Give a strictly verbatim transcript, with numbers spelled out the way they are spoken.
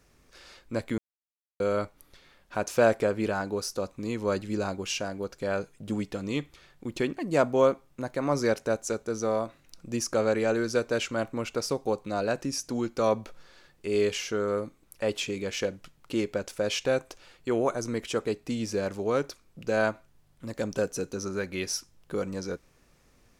nekünk hát fel kell virágoztatni, vagy világosságot kell gyújtani. Úgyhogy nagyjából nekem azért tetszett ez a Discovery előzetes, mert most a szokottnál letisztultabb, és ö, egységesebb képet festett. Jó, ez még csak egy teaser volt, de nekem tetszett ez az egész környezet.